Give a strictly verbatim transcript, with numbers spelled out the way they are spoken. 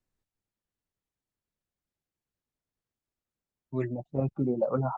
والمشاكل اللي اقولها